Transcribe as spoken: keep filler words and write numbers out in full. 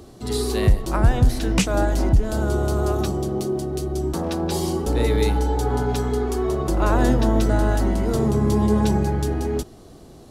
Just say I'm surprised you don't. Baby, I won't lie to you.